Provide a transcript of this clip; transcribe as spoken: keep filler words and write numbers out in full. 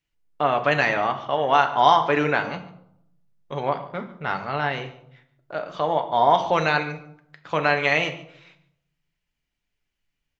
เออไปไหนเหรอเขาบอกว่าอ๋อไปดูหนังผมว่าฮะหนังอะไรเออเขาบอกอ๋อโคนันโคนันไง